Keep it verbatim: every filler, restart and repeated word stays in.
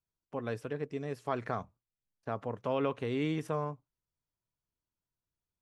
por la historia que tiene, es Falcao. O sea, por todo lo que hizo.